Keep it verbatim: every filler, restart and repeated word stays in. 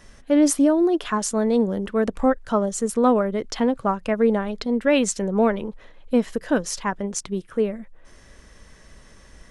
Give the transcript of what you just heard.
It is the only castle in England where the portcullis is lowered at ten o'clock every night and raised in the morning, if the coast happens to be clear.